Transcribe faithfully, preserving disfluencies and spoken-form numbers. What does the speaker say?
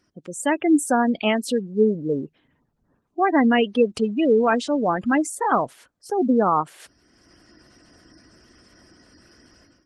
But the second son answered rudely, "What I might give to you I shall want myself, so be off."